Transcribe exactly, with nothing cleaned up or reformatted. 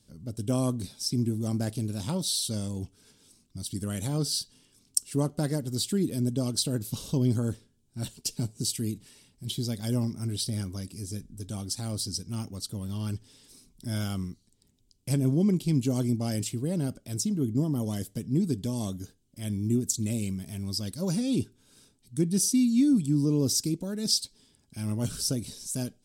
but the dog seemed to have gone back into the house, so must be the right house. She walked back out to the street, and the dog started following her uh, down the street. And she's like, I don't understand. Like, is it the dog's house? Is it not? What's going on? Um, and a woman came jogging by, and she ran up and seemed to ignore my wife, but knew the dog and knew its name and was like, oh, hey, good to see you, you little escape artist. And my wife was like, is that